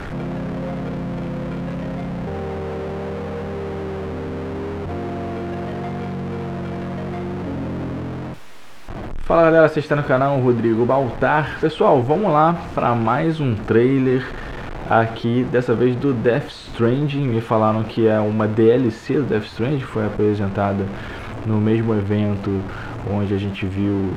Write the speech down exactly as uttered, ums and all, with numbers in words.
Fala galera, você está no canal Rodrigo Baltar. Pessoal, vamos lá para mais um trailer aqui, dessa vez do Death Stranding. Me falaram que é uma D L C do Death Stranding, foi apresentada no mesmo evento onde a gente viu